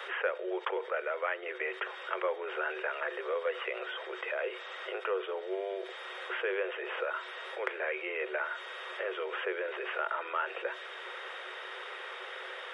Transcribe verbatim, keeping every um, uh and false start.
ukuxoxa labanye bethu abakuzandla ngale babatshengisa ukuthi hayi into zokusebenzisa udlakela ezokusebenzisa amandla